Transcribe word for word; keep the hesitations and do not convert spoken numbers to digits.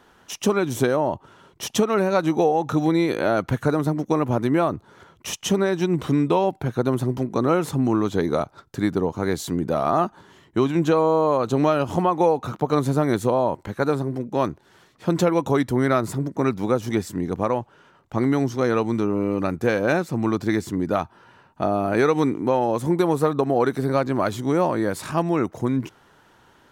추천해 주세요. 추천을 해가지고 그분이 백화점 상품권을 받으면 추천해준 분도 백화점 상품권을 선물로 저희가 드리도록 하겠습니다. 요즘 저 정말 험하고 각박한 세상에서 백화점 상품권 현찰과 거의 동일한 상품권을 누가 주겠습니까? 바로 박명수가 여러분들한테 선물로 드리겠습니다. 아, 여러분 뭐 성대모사를 너무 어렵게 생각하지 마시고요. 예, 사물, 곤